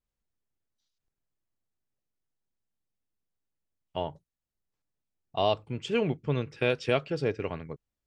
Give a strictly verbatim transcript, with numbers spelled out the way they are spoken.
어. 아, 그럼 최종 목표는 대, 제약 회사에 들어가는 거야?